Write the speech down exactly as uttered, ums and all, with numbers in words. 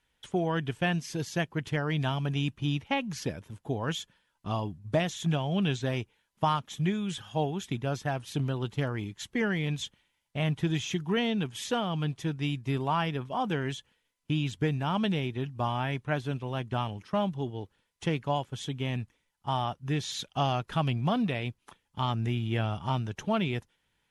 for Defense Secretary nominee Pete Hegseth, of course, uh, best known as a Fox News host. He does have some military experience, and to the chagrin of some and to the delight of others, he's been nominated by President-elect Donald Trump, who will take office again uh, this uh, coming Monday on the uh, on the twentieth.